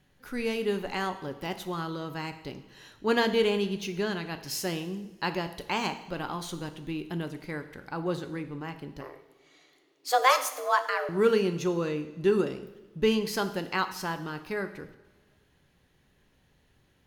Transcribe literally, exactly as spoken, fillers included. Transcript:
creative outlet. That's why I love acting. When I did Annie Get Your Gun, I got to sing, I got to act, but I also got to be another character. I wasn't Reba McEntire. So that's what I really enjoy doing, being something outside my character.